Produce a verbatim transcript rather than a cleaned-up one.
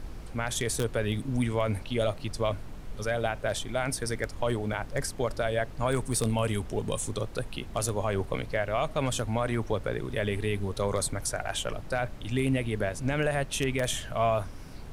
Másrésztről pedig úgy van kialakítva az ellátási lánc, hogy ezeket hajón át exportálják, a hajók viszont Mariupolból futottak ki. Azok a hajók, amik erre alkalmasak, Mariupol pedig ugye elég régóta orosz megszállás alatt áll. Így lényegében ez nem lehetséges. A